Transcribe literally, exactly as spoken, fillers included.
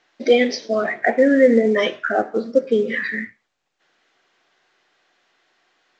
the dance floor. Everyone in the nightclub was looking at her.